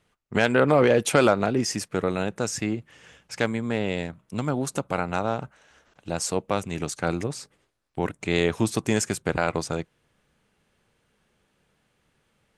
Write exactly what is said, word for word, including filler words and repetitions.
Mira, yo no había hecho el análisis, pero la neta sí. Es que a mí me, no me gusta para nada las sopas ni los caldos, porque justo tienes que esperar, o sea, de-